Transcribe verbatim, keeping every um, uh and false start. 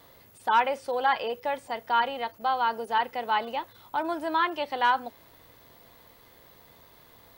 साढ़े सोलह एकड़ सरकारी रकबा वागुजार करवा लिया और मुलजिमान के खिलाफ